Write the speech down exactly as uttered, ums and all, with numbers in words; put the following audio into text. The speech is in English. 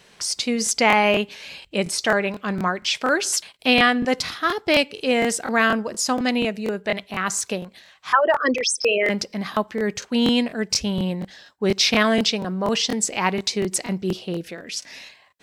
Tuesday. It's starting on March first. And the topic is around what so many of you have been asking, how to understand and help your tween or teen with challenging emotions, attitudes, and behaviors.